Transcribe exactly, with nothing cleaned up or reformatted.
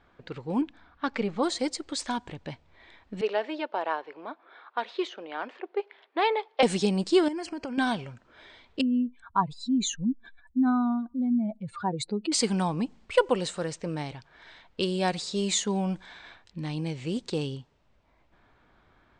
λειτουργούν ακριβώς έτσι όπως θα έπρεπε. Δηλαδή, για παράδειγμα, αρχίσουν οι άνθρωποι να είναι ευγενικοί ο ένας με τον άλλον ή αρχίσουν να λένε ευχαριστώ και συγγνώμη πιο πολλές φορές τη μέρα ή αρχίσουν να είναι δίκαιοι.